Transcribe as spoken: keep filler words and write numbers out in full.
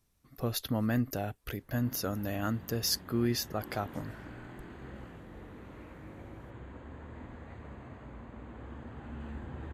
Post momenta pripenso neante skuis la kapon.